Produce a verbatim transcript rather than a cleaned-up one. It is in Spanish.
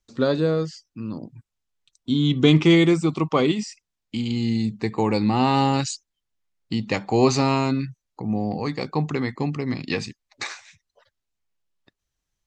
Playas, no. Y ven que eres de otro país y te cobran más y te acosan, como, oiga, cómpreme, cómpreme, y así.